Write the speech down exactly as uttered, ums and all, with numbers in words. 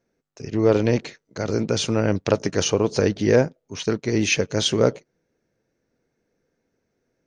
Eta hirugarrenik, gardentasunaren praktika zorrotza egitea, ustelkeria kasuak